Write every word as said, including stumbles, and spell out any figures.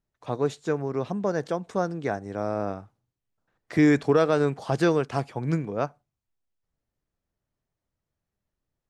과거 시점으로 한 번에 점프하는 게 아니라 그 돌아가는 과정을 다 겪는 거야?